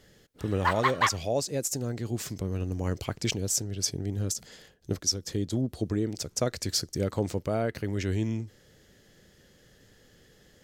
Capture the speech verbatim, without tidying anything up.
bei meiner Haare, also Hausärztin angerufen, bei meiner normalen praktischen Ärztin, wie das hier in Wien heißt, und habe gesagt, hey du, Problem, zack, zack. Die hat gesagt, ja, komm vorbei, kriegen wir schon hin.